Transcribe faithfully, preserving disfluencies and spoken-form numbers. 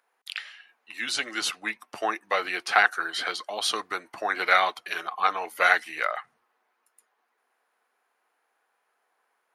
Using this weak point by the attackers has also been pointed out in Anovaggia.